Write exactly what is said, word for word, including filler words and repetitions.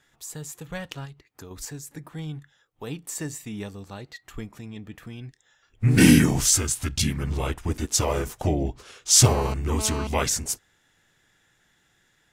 Says the red light, go says the green. Wait says the yellow light, twinkling in between. Kneel says the demon light with its eye of coal. Sauron knows your license.